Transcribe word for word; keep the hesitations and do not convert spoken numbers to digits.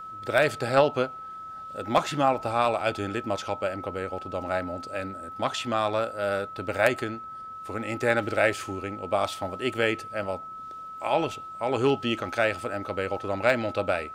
bedrijven te helpen het maximale te halen uit hun lidmaatschap bij M K B Rotterdam-Rijnmond en het maximale uh, te bereiken voor hun interne bedrijfsvoering op basis van wat ik weet en wat alles, alle hulp die je kan krijgen van M K B Rotterdam-Rijnmond daarbij.